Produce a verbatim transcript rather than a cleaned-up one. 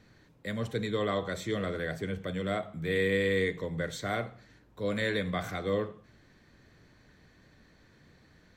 Hemos tenido la ocasión, la delegación española, de conversar con el embajador